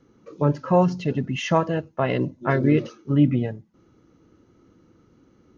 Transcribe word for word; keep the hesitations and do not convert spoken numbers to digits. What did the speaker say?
once caused her to be shot at by an irate Libyan.